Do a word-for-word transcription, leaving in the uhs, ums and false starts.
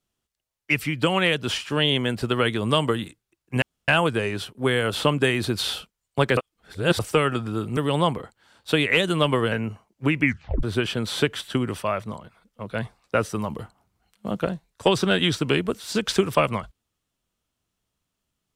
if you don't add the stream into the regular number, nowadays, where some days it's like a, that's a third of the, the real number. So you add the number in, we beat position six two to five nine. Okay? That's the number. Okay. Closer than it used to be, but six two to five nine.